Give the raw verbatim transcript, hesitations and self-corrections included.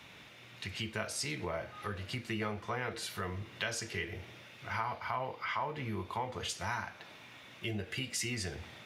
to keep that seed wet or to keep the young plants from desiccating. How, how, how do you accomplish that in the peak season